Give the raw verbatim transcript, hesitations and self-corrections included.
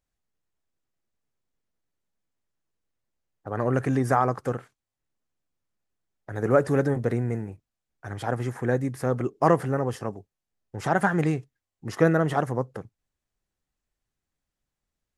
طب انا اقول لك إيه اللي يزعل اكتر. انا دلوقتي ولادي متبرين مني. انا مش عارف اشوف ولادي بسبب القرف اللي انا بشربه، ومش عارف اعمل ايه. المشكله ان انا مش عارف ابطل.